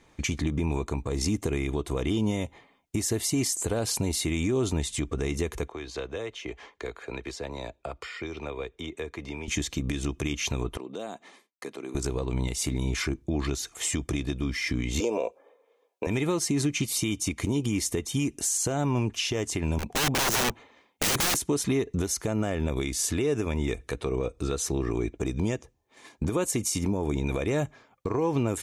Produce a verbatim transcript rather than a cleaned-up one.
включить любимого композитора и его творения, и со всей страстной серьезностью, подойдя к такой задаче, как написание обширного и академически безупречного труда, который вызывал у меня сильнейший ужас всю предыдущую зиму, намеревался изучить все эти книги и статьи самым тщательным образом, и, наконец, после досконального исследования, которого заслуживает предмет, двадцать седьмого января ровно в